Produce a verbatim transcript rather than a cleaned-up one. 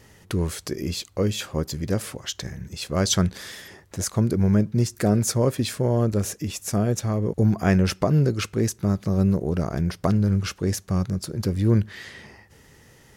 durfte ich euch heute wieder vorstellen. Ich weiß schon, das kommt im Moment nicht ganz häufig vor, dass ich Zeit habe, um eine spannende Gesprächspartnerin oder einen spannenden Gesprächspartner zu interviewen.